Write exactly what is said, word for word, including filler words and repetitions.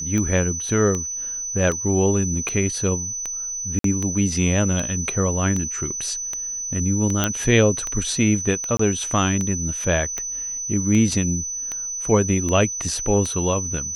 You had observed that rule in the case of the Louisiana and Carolina troops, and you will not fail to perceive that others find in the fact a reason for the like disposal of them.